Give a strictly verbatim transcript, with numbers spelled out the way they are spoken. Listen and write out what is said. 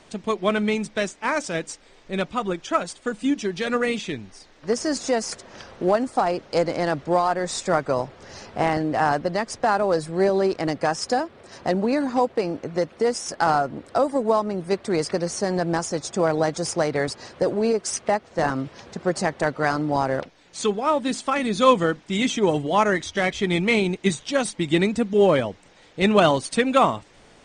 to put one of Maine's best assets in a public trust for future generations. This is just one fight in, in a broader struggle, and uh, the next battle is really in Augusta, and we are hoping that this um, overwhelming victory is going to send a message to our legislators that we expect them to protect our groundwater. So while this fight is over, the issue of water extraction in Maine is just beginning to boil. In Wells, Tim Goff,